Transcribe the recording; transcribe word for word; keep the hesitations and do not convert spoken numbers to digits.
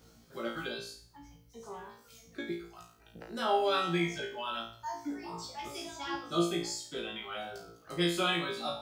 Whatever it is. Iguana. Could be iguana. No, I don't think it's an iguana. Those things spit anyway. Okay, so anyways, up